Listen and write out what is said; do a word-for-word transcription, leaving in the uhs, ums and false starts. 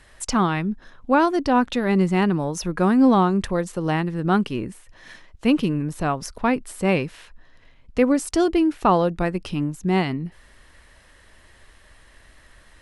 This time, while the doctor and his animals were going along towards the land of the monkeys, thinking themselves quite safe, they were still being followed by the king's men.